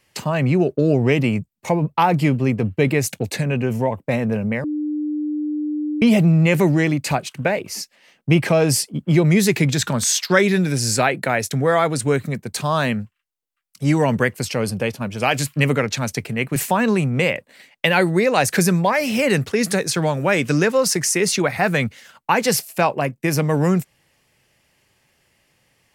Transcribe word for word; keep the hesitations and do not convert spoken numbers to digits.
time, you were already probably arguably the biggest alternative rock band in America. We had never really touched bass because your music had just gone straight into this zeitgeist. And where I was working at the time, you were on breakfast shows and daytime shows. I just never got a chance to connect. We finally met. And I realized, because in my head, and please don't take this the wrong way, the level of success you were having, I just felt like there's a maroon